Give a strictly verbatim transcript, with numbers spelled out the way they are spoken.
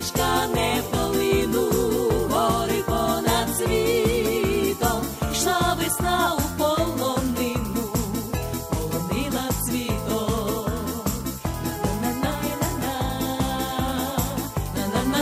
Не полину гори понад світом, йшла весна у полонину, полонила цвітом.